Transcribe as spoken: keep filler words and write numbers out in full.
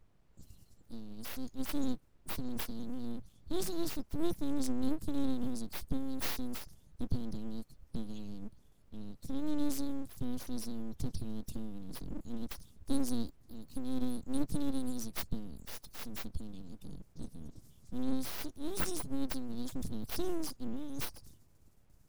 Essa, essa, essa, essa three things mentally as experienced since the pandemic began. Uh, communism, fascism, totalitarianism, and it's things that uh, Canada, no Canadian has experienced since the pandemic began. When you use these words in relation to vaccines and masks,